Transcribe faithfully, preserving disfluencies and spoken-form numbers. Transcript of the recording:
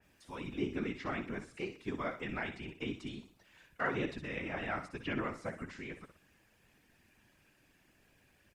for illegally trying to escape Cuba in nineteen eighty. Earlier today, I asked the General Secretary of the